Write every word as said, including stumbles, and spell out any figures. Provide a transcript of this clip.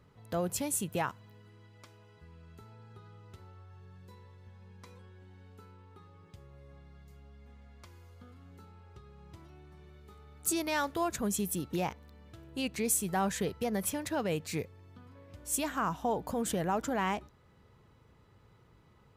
都清洗掉。尽量多冲洗几遍，一直洗到水变得清澈为止。洗好后，控水捞出来。